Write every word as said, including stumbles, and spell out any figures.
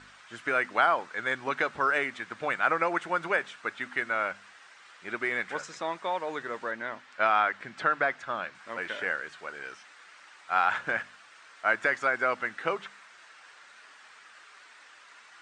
Just be like, wow, and then look up her age at the point. I don't know which one's which, but you can, uh, it'll be an interesting. What's the song called? I'll look it up right now. Uh, Can Turn Back Time by okay. Cher is what it is. Uh, all right, text line's open. Coach